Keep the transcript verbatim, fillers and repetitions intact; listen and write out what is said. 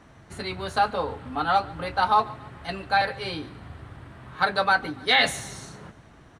seribu satu menolak berita hoax N K R I harga mati. Yes.